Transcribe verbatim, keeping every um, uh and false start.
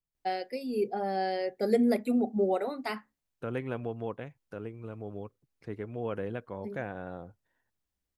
Ờ, cái gì ờ, Tờ Linh là chung một mùa đúng không ta? Tờ Linh là mùa một đấy, Tờ Linh là mùa một. Thì cái mùa đấy là có cả